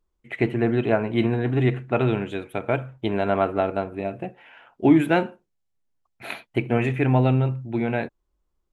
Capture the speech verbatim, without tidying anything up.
tüketilebilir yani yenilenebilir yakıtlara döneceğiz bu sefer. Yenilenemezlerden ziyade. O yüzden teknoloji firmalarının bu yöne